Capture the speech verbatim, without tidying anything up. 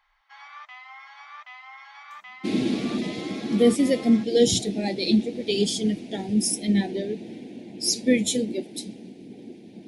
This is accomplished by the interpretation of tongues, another spiritual gift.